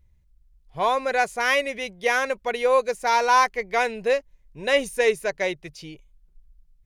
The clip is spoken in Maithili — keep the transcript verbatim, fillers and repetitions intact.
हम रसायन विज्ञान प्रयोगशालाक गन्ध नहि सहि सकैत छी।